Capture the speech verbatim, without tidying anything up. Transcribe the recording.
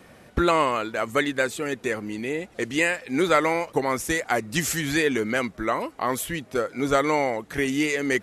plan, la validation est terminée, eh bien, nous allons commencer à diffuser le même plan. Ensuite, nous allons créer un mécanisme